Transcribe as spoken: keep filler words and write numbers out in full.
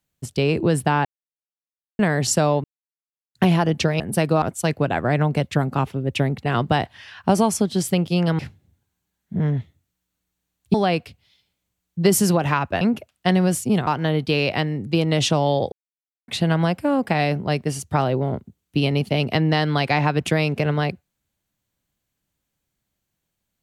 date was that dinner. So I had a drink. I go out. It's like, whatever. I don't get drunk off of a drink now. But I was also just thinking, I'm mm, like, this is what happened. And it was, you know, on a date and the initial action, I'm like, oh, okay. Like, this is probably won't be anything. And then like, I have a drink and I'm like,